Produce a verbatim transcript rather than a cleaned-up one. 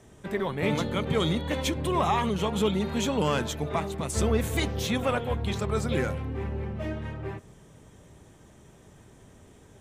Anteriormente, uma campeã olímpica titular nos Jogos Olímpicos de Londres, com participação efetiva na conquista brasileira.